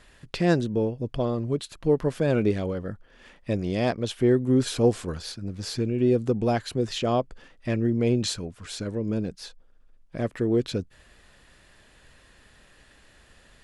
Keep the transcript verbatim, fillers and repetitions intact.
tangible upon which to pour profanity, however, and the atmosphere grew sulphurous in the vicinity of the blacksmith shop and remained so for several minutes, after which a